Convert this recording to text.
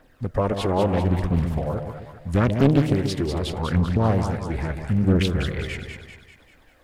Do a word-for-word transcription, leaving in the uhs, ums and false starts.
The products are all negative twenty-four. That indicates to us or implies that we have inverse variation.